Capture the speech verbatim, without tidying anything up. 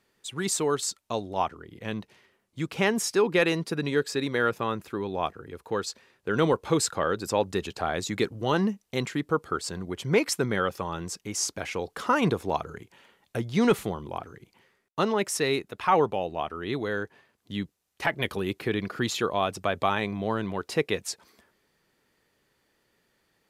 It's resource a lottery, and you can still get into the New York City Marathon through a lottery. Of course, there are no more postcards. It's all digitized. You get one entry per person, which makes the marathons a special kind of lottery, a uniform lottery. Unlike, say, the Powerball lottery, where you technically could increase your odds by buying more and more tickets.